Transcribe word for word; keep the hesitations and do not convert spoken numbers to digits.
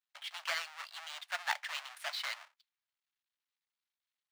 you should be getting what you need from that training session.